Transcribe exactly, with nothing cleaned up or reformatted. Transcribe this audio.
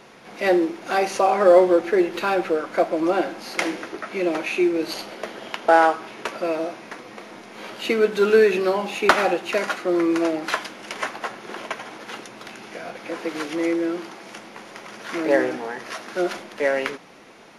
And I saw her over a period of time for a couple months, and, you know, she was, wow, uh, she was delusional. She had a check from, uh, God, I can't think of his name now. Barrymore. Huh? Barrymore.